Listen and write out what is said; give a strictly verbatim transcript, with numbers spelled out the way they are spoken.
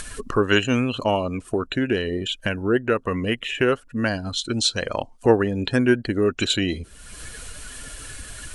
provisions on for two days, and rigged up a makeshift mast and sail, for we intended to go to sea.